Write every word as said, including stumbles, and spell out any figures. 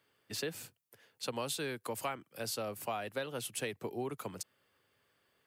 S F, som også går frem altså fra et valgresultat på otte komma tre